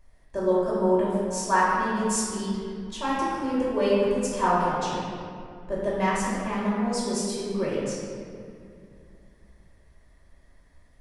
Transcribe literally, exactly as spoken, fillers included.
The locomotive, slackening its speed, tried to clear the way with its cowcatcher, but the mass of animals was too great.